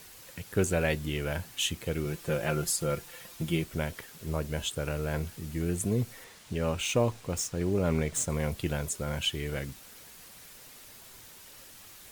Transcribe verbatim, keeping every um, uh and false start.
közel egy éve sikerült először gépnek nagymester ellen győzni. Ugye a sakk, azt, ha jól emlékszem, olyan kilencvenes évek